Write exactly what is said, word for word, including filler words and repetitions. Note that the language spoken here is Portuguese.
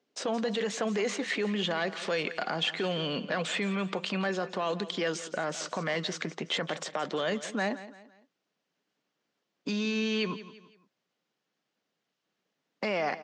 Som da direção desse filme já, que foi, acho que um, é um filme um pouquinho mais atual do que as, as comédias que ele tinha participado antes, né? E... É...